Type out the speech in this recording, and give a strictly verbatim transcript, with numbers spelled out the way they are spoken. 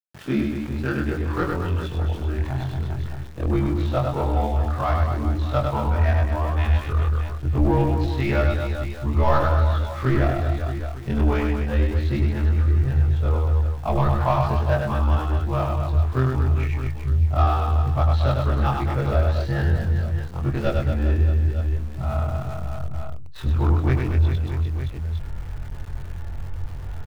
She considered it a privilege that we would suffer along in Christ, we would suffer on behalf of our Master, that the world would see us, regard us, treat us in the way that they see Him and treat Him. So I want to process that in my mind as well. It's a privilege. Uh, if I'm suffering not because I've sinned, not because I've committed uh, some sort of wickedness.